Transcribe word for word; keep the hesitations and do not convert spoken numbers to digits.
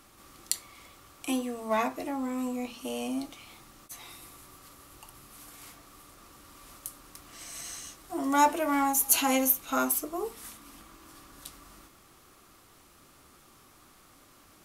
and you wrap it around your head. And wrap it around as tight as possible.